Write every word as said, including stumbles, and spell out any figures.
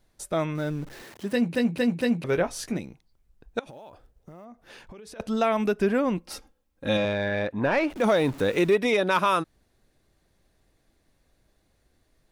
nästan en liten gläng, gläng, gläng, överraskning. Jaha. Ja. Har du sett Landet runt? Eh, nej, det har jag inte. Är det det när han